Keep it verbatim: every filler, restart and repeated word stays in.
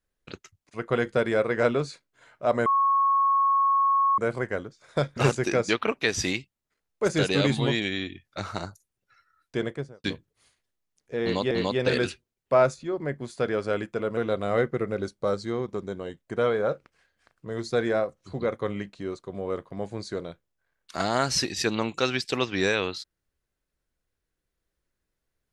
recolectaría regalos a menos de regalos en ese Te- caso. Yo creo que sí. Pues si es Estaría turismo, muy... Ajá. tiene que serlo. Sí. Un, Eh, ho- un y, y en el hotel. espacio me gustaría, o sea, literalmente la nave, pero en el espacio donde no hay gravedad, me gustaría Ujú. jugar con líquidos, como ver cómo funciona. Ah, sí, si nunca has visto los videos.